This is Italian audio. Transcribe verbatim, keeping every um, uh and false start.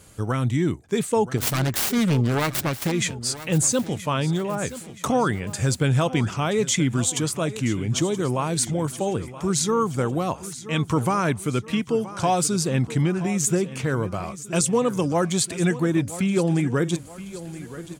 around you. They focus on exceeding your expectations and simplifying your life. Corient has been helping high achievers just like you enjoy their lives more fully, preserve their wealth, and provide for the people, causes, and communities they care about. As one of the largest integrated fee-only registries,